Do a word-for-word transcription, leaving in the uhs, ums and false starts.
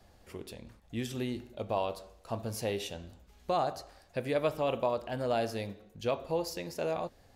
recruiting, usually about compensation. But have you ever thought about analyzing job postings that are out?